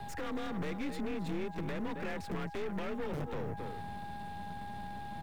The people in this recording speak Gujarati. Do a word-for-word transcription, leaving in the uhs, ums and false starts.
બેગીચની જીત ડેમોક્રેટ્સ માટે બળવો હતો.